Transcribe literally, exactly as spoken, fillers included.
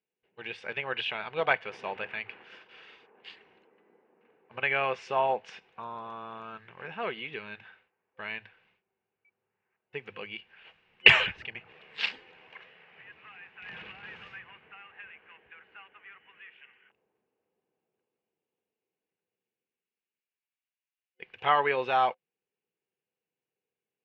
We're just, I think we're just trying, I'm going back to assault, I think. I'm gonna go assault on, where the hell are you doing, Brian? Take the boogie. Excuse me. Take the power wheels out.